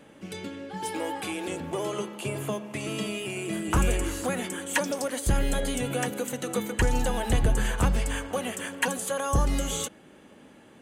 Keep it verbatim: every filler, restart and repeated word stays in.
Smoking it, bro, looking for peace. I've been waiting, swimming with the sun, until you guys go fit to go fit, bring down a nigga. I've been waiting, guns that I own new shit.